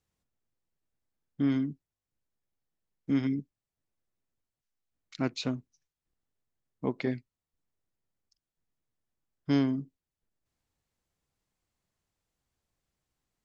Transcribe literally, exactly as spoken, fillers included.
हम्म। हम्म। अच्छा। ओके। हम्म।